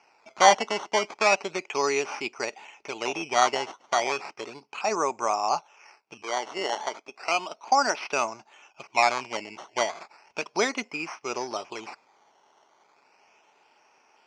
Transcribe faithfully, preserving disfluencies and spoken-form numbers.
Classical Sports brought the Victoria's Secret to Lady Gaga's fire-spitting Pyro Bra. The brassiere has become a cornerstone of modern women's wear. But where did these little lovelies